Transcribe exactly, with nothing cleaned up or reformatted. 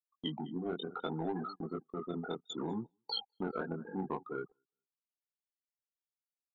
Gegenüber der kanonischen Repräsentation mit einem Timbrefeld.